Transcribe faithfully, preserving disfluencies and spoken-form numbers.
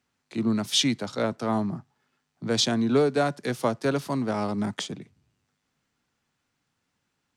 כאילו נפשית אחרי הטראומה, ושאני לא יודעת איפה הטלפון והארנק שלי.